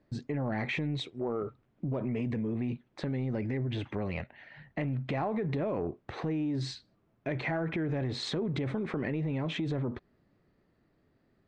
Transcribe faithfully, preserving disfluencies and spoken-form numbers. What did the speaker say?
interactions were what made the movie to me. Like, they were just brilliant. And Gal Gadot plays a character that is so different from anything else she's ever played.